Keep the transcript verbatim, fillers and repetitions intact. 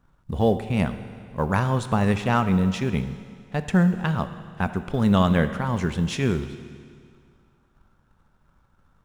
The whole camp, aroused by the shouting and shooting, had turned out after pulling on their trousers and shoes.